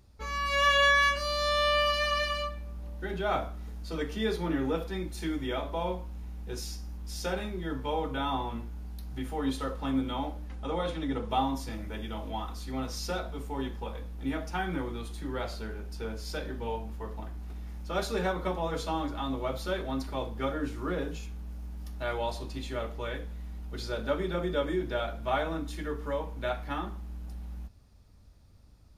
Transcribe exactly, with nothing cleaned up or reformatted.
Great job. So the key is when you're lifting to the up bow, is setting your bow down before you start playing the note. Otherwise you're going to get a bouncing that you don't want. So you want to set before you play. And you have time there with those two rests there to, to set your bow before playing. So I actually have a couple other songs on the website. One's called Gutter's Ridge that I will also teach you how to play, which is at w w w dot violin tutor pro dot com.